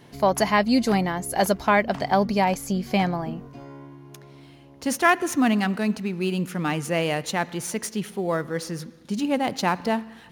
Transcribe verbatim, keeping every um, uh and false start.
grateful to have you join us as a part of the L B I C family. To start this morning, I'm going to be reading from Isaiah chapter sixty-four, verses, did you hear that chapter?